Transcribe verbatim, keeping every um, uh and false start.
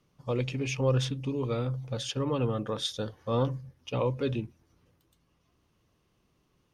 حالا که به شما رسید دروغه؟ پس چرا مال من راسته؟ ها؟ جواب بدین.